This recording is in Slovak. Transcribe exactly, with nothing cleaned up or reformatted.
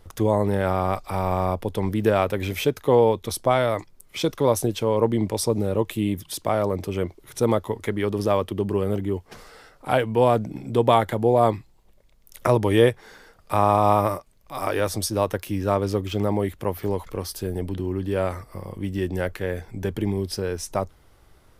aktuálne a, a potom videá, takže všetko to spája, všetko vlastne, čo robím posledné roky, spája len to, že chcem ako keby odovzdávať tú dobrú energiu. Aj bola doba, aká bola, alebo je a, a ja som si dal taký záväzok, že na mojich profiloch proste nebudú ľudia vidieť nejaké deprimujúce stat.